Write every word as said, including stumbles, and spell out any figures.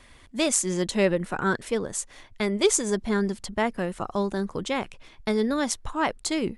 This is a turban for Aunt Phyllis, and this is a pound of tobacco for old Uncle Jack, and a nice pipe too.